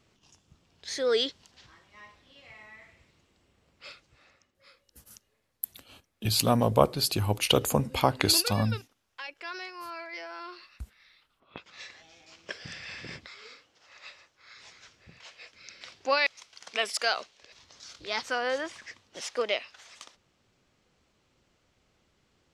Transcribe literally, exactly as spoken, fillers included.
Silly. Islamabad ist die Hauptstadt von Pakistan. Boy, let's go. Yeah, so let's, let's go there.